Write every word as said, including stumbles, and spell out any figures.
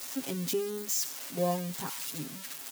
and James Wong Tuck Yim.